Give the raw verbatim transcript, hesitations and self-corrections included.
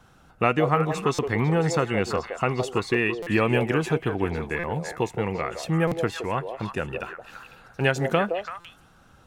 라디오 한국 스포츠 백 년사 중에서 한국 스포츠의 여명기를 살펴보고 있는데요. 스포츠 평론가 신명철 씨와 함께합니다. 안녕하십니까?